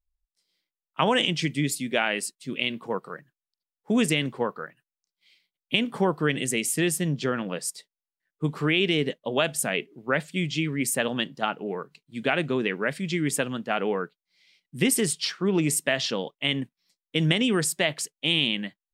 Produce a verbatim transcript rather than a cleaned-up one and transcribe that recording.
I want to introduce you guys to Ann Corcoran. Who is Ann Corcoran? Ann Corcoran is a citizen journalist who created a website, refugee resettlement dot org. You got to go there, refugee resettlement dot org. This is truly special. And in many respects, Ann